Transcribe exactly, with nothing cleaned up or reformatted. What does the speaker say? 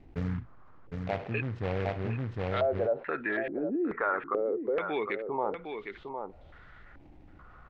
Tá tudo jóia, tudo jóia. Ah, graças a Deus. E aí, cara, foi boa, que é que tu manda? É boa, que é que tu manda?